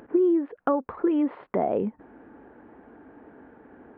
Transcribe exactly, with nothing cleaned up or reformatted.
Please, oh please stay.